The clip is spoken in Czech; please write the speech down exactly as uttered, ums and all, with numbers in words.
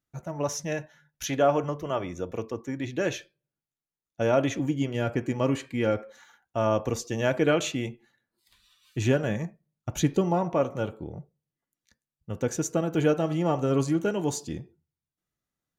a tam vlastně přidá hodnotu navíc. A proto ty, když jdeš, a já když uvidím nějaké ty Marušky jak, a prostě nějaké další ženy a přitom mám partnerku, no tak se stane to, že já tam vnímám ten rozdíl té novosti